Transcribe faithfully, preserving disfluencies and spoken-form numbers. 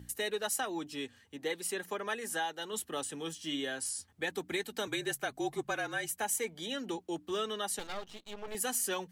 Ministério da Saúde e deve ser formalizada nos próximos dias. Beto Preto também destacou que o Paraná está seguindo o Plano Nacional de Imunização